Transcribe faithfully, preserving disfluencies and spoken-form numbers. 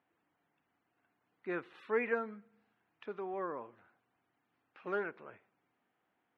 give freedom to the world politically,